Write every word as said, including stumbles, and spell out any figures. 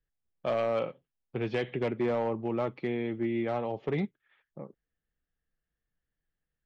reject कर दिया और बोला कि वी आर ऑफरिंग